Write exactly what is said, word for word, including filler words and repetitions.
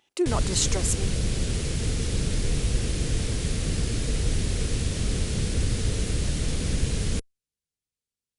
Do not distress me.